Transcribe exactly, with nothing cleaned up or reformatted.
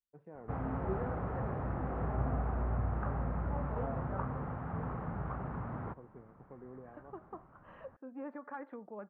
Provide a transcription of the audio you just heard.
线儿的。好流好流连吗？直接就开除国籍。